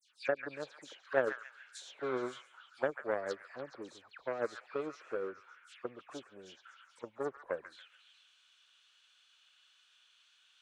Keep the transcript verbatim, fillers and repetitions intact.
That domestic flight serves likewise amply to supply the slave trade from the prisoners of both parties.